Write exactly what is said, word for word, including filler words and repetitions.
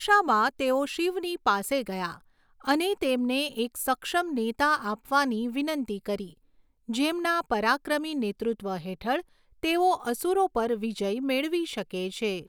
પરીક્ષામાં તેઓ શિવની પાસે ગયા અને તેમને એક સક્ષમ નેતા આપવાની વિનંતી કરી, જેમના પરાક્રમી નેતૃત્વ હેઠળ તેઓ અસુરો પર વિજય મેળવી શકે છે.